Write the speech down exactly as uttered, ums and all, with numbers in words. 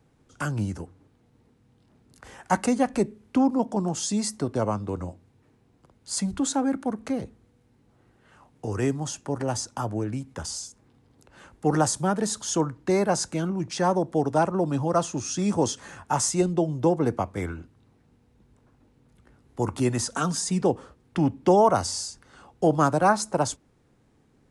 han ido. Aquella que tú no conociste o te abandonó, sin tú saber por qué. Oremos por las abuelitas, por las madres solteras que han luchado por dar lo mejor a sus hijos, haciendo un doble papel. Por quienes han sido tutoras o madrastras